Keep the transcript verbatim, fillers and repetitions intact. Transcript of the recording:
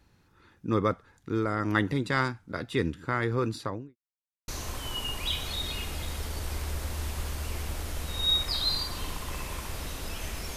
Nổi bật là ngành thanh tra đã triển khai hơn sáu